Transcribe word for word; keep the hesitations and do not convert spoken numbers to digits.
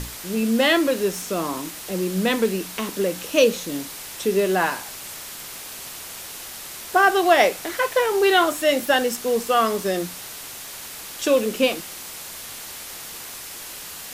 remember this song and remember the application to their lives. By the way, how come we don't sing Sunday school songs and children can't